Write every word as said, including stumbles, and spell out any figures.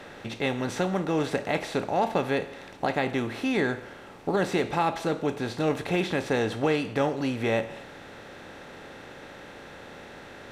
And when someone goes to exit off of it, like I do here, we're going to see it pops up with this notification that says, wait, don't leave yet.